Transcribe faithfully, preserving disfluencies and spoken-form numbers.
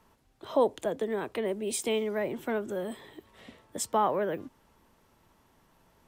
hope that they're not going to be standing right in front of the, the spot where the